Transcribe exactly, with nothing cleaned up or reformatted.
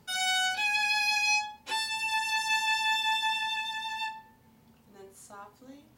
And then softly.